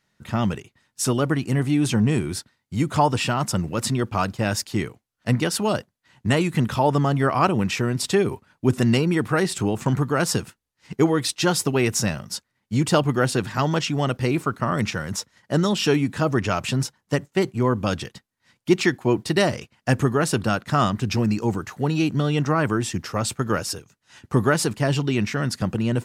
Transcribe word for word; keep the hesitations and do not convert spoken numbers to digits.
comedy, celebrity interviews, or news, you call the shots on what's in your podcast queue. And guess what? Now you can call them on your auto insurance too, with the Name Your Price tool from Progressive. It works just the way it sounds. You tell Progressive how much you want to pay for car insurance, and they'll show you coverage options that fit your budget. Get your quote today at Progressive dot com to join the over twenty-eight million drivers who trust Progressive. Progressive Casualty Insurance Company and